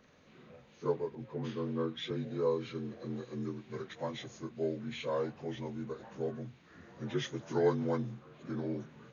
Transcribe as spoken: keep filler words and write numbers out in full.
Ja, aber dann komme ich dann naar Xedia's en, en, en de, de expansive football, we say, causing a wee bit of problem. And just withdrawing one, you know,